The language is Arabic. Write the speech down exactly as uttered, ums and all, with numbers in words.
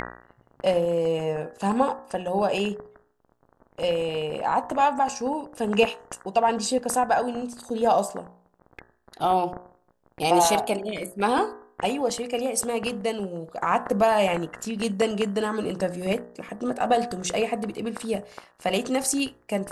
آه، فاهمه؟ فاللي هو ايه، آه، قعدت بقى اربع شهور فنجحت، وطبعا دي شركه صعبه قوي ان انت تدخليها اصلا. اه، يعني شركة ليها اسمها. ايوه شركه ليها اسمها جدا، وقعدت بقى يعني كتير جدا جدا اعمل انترفيوهات لحد ما اتقبلت، ومش اي حد بيتقبل فيها. فلقيت نفسي كانت